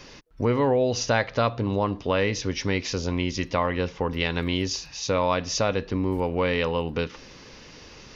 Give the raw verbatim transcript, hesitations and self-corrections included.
We were all stacked up in one place, which makes us an easy target for the enemies, so I decided to move away a little bit.